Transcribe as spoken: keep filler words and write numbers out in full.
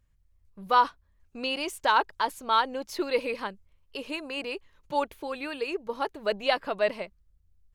ਵਾਹ! ਮੇਰੇ ਸਟਾਕ ਅਸਮਾਨ ਨੂੰ ਛੂਹ ਰਹੇ ਹਨ! ਇਹ ਮੇਰੇ ਪੋਰਟਫੋਲੀਓ ਲਈ ਬਹੁਤ ਵਧੀਆ ਖ਼ਬਰ ਹੈ।